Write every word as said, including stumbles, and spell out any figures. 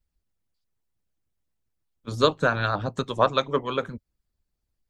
بالظبط، يعني حتى الدفعات الاكبر بيقول لك